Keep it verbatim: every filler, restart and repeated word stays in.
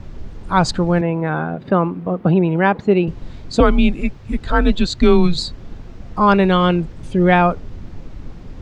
Oscar-winning uh, film Bohemian Rhapsody. So I mean, it, it kind of just goes on and on throughout